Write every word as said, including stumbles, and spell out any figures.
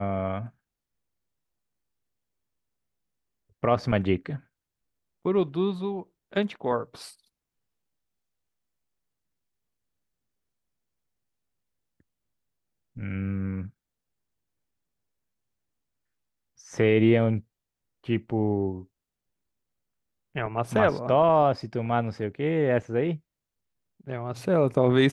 Ah, próxima dica. Produzo anticorpos. Hum, seriam tipo É uma célula. mastose, tomar não sei o que, essas aí? É uma célula. Talvez